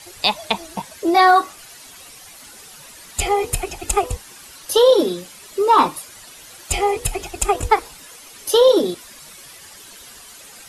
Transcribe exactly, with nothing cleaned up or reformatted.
Nope. T. Net. T.